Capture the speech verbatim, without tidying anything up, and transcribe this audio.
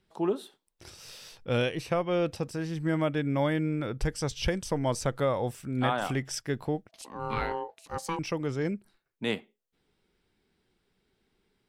Cooles? Äh, ich habe tatsächlich mir mal den neuen Texas Chainsaw Massacre auf Netflix ah, ja. geguckt. Hast du ihn schon gesehen? Nee.